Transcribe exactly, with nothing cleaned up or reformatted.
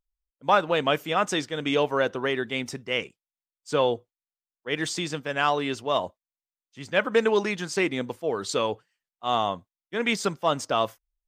And by the way, my fiance is going to be over at the Raider game today. So Raiders season finale as well. She's never been to Allegiant Stadium before. So um, going to be some fun stuff.